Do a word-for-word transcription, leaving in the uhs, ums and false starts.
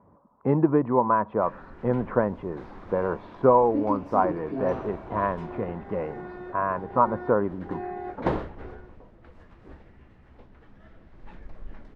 individual matchups in the trenches that are so one-sided that it can change games. And it's not necessarily that you can